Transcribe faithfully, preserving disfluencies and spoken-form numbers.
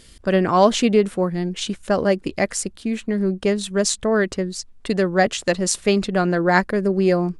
But in all she did for him, she felt like the executioner who gives restoratives to the wretch that has fainted on the rack or the wheel.